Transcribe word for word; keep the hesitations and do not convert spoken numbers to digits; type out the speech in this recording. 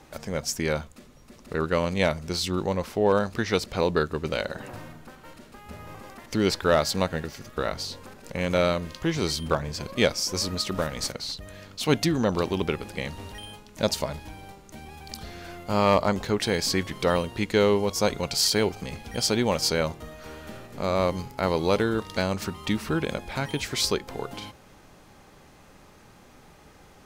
I think that's the uh, way we're going. Yeah, this is Route one oh four. I'm pretty sure that's Petalburg over there. Through this grass. I'm not going to go through the grass. And uh, I'm pretty sure this is Brownie's house. Yes, this is Mister Brownie's house. So I do remember a little bit about the game. That's fine. Uh, I'm Kote. I saved your darling Pico. What's that? You want to sail with me? Yes, I do want to sail. Um, I have a letter bound for Dewford and a package for Slateport.